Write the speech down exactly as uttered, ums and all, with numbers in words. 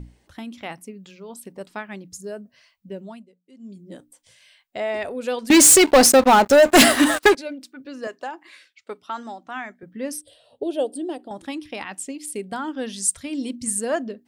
train créatif du jour, c'était de faire un épisode de moins de une minute. Euh, aujourd'hui, c'est pas ça pantoute. J'ai un petit peu plus de temps. Je peux prendre mon temps un peu plus. Aujourd'hui, ma contrainte créative, c'est d'enregistrer l'épisode